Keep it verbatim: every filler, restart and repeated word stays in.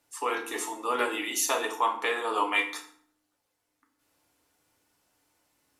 Fue el que fundó la divisa de Juan Pedro Domecq.